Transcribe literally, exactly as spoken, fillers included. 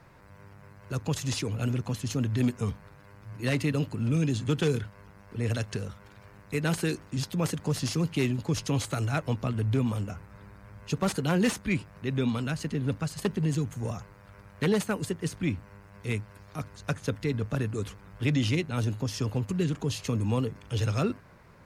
la Constitution, la nouvelle Constitution de deux mille un. Il a été donc l'un des auteurs, les rédacteurs. Et dans ce, justement cette Constitution, qui est une Constitution standard, on parle de deux mandats. Je pense que dans l'esprit des deux mandats, c'était de ne pas s'éterniser au pouvoir. Dès l'instant où cet esprit est accepté de part et d'autre, rédigé dans une Constitution comme toutes les autres Constitutions du monde en général,